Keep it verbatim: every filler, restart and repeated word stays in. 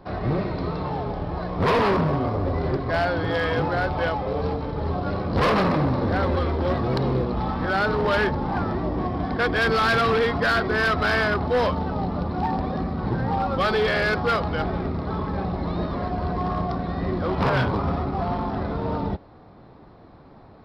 Got it, yeah, right there, boy. That was good. Get out of the way. Cut that light on his goddamn ass, boy. Funny ass up there. No time.